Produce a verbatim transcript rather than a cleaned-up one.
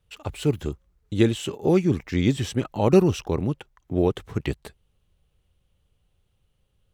افسردہ ییٚلہ سُہ ٲیُل چیز یُس مےٚ آرڈر اوس کوٚرمت ووت پھُٹتھ۔